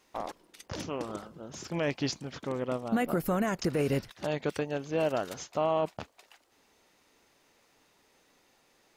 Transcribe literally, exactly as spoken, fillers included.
Foda-se, como é que isto não ficou gravado? Microphone activated. É que eu tenho a dizer, olha, stop.